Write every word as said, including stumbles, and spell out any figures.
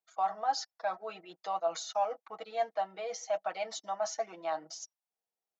Formes que avui Vitó del Sol podrien també ser parents no massa llunyans.